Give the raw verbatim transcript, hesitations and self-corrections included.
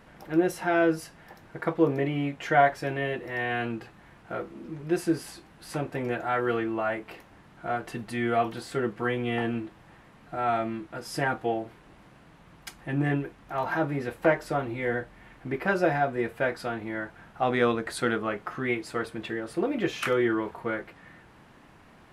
And this has a couple of MIDI tracks in it, and uh, this is something that I really like uh, to do. I'll just sort of bring in um, a sample, and then I'll have these effects on here, and because I have the effects on here, I'll be able to sort of like create source material. So let me just show you real quick.